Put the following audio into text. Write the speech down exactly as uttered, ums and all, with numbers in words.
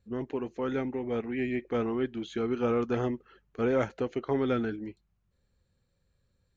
من پروفایلم رو بر روی یک برنامه دوستیابی قرار دهم برای اهداف کاملا علمی.